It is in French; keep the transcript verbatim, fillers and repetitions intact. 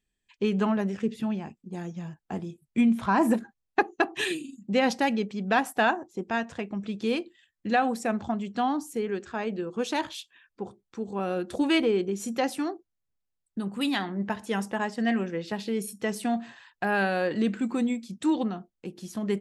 Et dans la description, il y a, y a, y a allez, une phrase, des hashtags et puis basta. C'est pas très compliqué. Là où ça me prend du temps, c'est le travail de recherche pour, pour euh, trouver les, les citations. Donc oui, il y a une partie inspirationnelle où je vais chercher les citations euh, les plus connues qui tournent et qui sont des